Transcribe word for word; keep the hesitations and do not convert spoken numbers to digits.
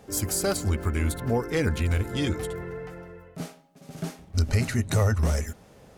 successfully produced more energy than it used. The Patriot Card Writer.